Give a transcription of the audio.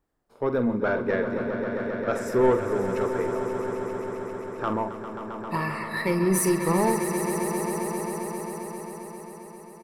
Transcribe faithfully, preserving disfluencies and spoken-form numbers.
خودمون برگردیم و صلح رو اونجا پیدا کنیم. تمام. خیلی زیبا.